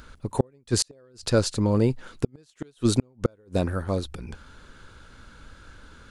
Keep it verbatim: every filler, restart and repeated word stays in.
According to Sarah's testimony, the mistress was no better than her husband.